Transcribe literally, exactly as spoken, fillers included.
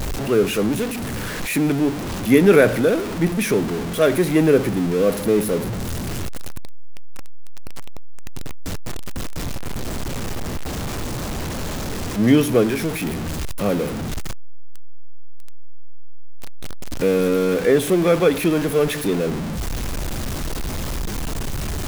yarışan müzik. Şimdi bu yeni raple bitmiş oldu. Herkes yeni rap'i dinliyor artık, neyse artık. Muse bence çok iyi. Hala. Ee, en son galiba iki yıl önce falan çıktı yeni albüm.